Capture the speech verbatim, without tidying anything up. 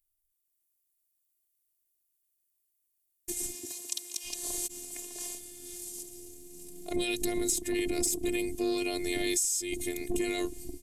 I'm going to demonstrate a spinning bullet on the ice so you can get a